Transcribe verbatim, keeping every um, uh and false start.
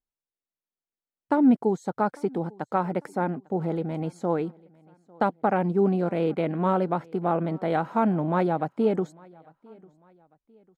Tammikuussa kaksituhattakahdeksan puhelimeni soi. Tapparan junioreiden maalivahtivalmentaja Hannu Majava tiedusteli,